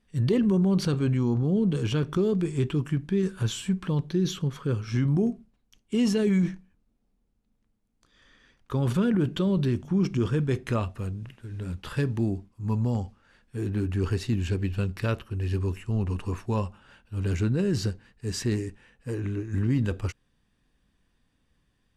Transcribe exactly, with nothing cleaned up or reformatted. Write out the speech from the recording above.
Dès le moment de sa venue au monde, Jacob est occupé à supplanter son frère jumeau, Ésaü. Quand vint le temps des couches de Rebecca, un très beau moment de, du récit du chapitre vingt-quatre que nous évoquions d'autres fois dans la Genèse, c'est, lui n'a pas